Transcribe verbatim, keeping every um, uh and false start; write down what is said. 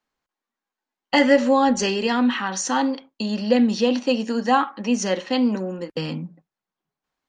Adabu azzayri ameḥreṣṣan yella mgal tagduda d yizerfan n umdan.